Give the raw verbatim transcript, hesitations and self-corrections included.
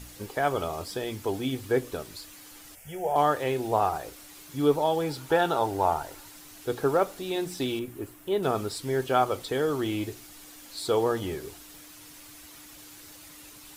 And Kavanaugh saying, believe victims. You are a lie. You have always been a lie. The corrupt D N C is in on the smear job of Tara Reade. So are you.